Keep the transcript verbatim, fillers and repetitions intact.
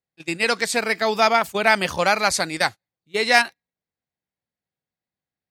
el dinero que se recaudaba fuera a mejorar la sanidad. Y ella